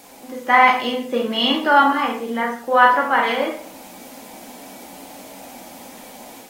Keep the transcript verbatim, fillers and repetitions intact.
Está en cemento, vamos a decir las cuatro paredes.